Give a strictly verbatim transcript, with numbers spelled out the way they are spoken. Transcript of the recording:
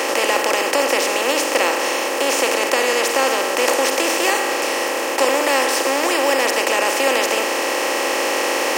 de la por entonces ministra y secretario de Estado de Justicia, con unas muy buenas declaraciones de